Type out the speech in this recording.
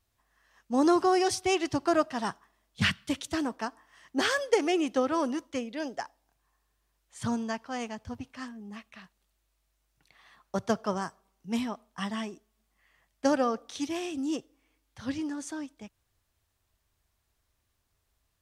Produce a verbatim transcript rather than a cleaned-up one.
物乞いをしているところからやってきたのか、なんで目に泥を塗っているんだ、そんな声が飛び交う中、男は目を洗い、泥をきれいに取り除いて、